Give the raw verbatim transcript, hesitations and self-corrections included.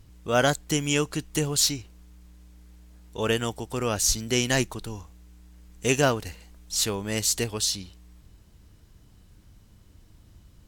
笑って見送ってほしい。俺の心は死んでいないことを笑顔で証明してほしい。